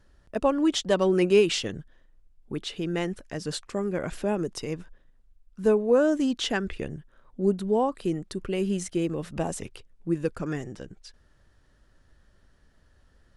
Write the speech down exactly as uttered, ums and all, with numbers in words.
upon which double negation, which he meant as a stronger affirmative, the worthy champion would walk in to play his game of Basik with the commandant.